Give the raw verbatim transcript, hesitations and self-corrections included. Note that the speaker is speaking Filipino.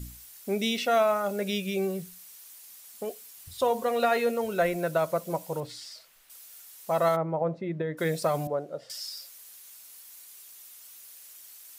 Hindi siya nagiging sobrang layo nung line na dapat makross para makonsider ko yung someone as